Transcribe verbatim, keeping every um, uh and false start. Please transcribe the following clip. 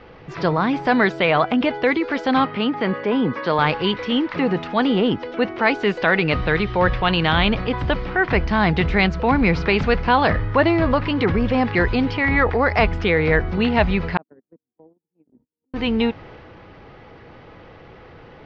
It's July summer sale and get thirty percent off paints and stains July eighteenth through the twenty-eighth. With prices starting at thirty-four twenty-nine, it's the perfect time to transform your space with color. Whether you're looking to revamp your interior or exterior, we have you covered with bold, soothing new